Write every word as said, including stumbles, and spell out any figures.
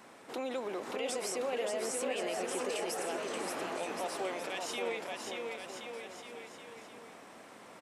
Не люблю. Прежде всего, наверное, семейные какие-то чувства. Он по-своему красивый, красивый, красивый.